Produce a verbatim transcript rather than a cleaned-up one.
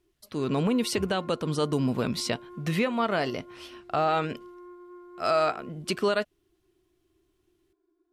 Но мы не всегда об этом задумываемся. Две морали. Декларативная